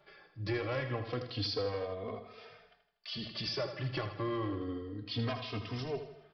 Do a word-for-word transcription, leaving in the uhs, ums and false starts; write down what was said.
des règles en fait qui ça qui, qui s'appliquent un peu, euh, qui marchent toujours.